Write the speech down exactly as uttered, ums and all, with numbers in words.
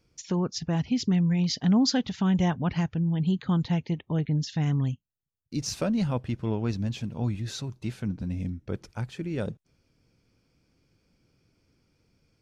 thoughts about his memories and also to find out what happened when he contacted Eugen's family. It's funny how people always mention, oh, you're so different than him. But actually, I...